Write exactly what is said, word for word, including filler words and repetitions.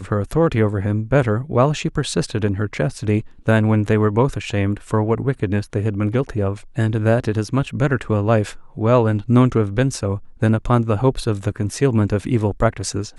her authority over him better while she persisted in her chastity than when they were both ashamed for what wickedness they had been guilty of, and that it is much better to a life, well and known to have been so, than upon the hopes of the concealment of evil practices.